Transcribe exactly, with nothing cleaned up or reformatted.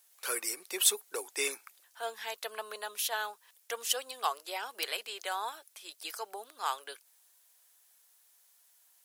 thời điểm tiếp xúc đầu tiên. Hơn hai trăm năm mươi năm sau, trong số những ngọn giáo bị lấy đi đó thì chỉ có bốn ngọn được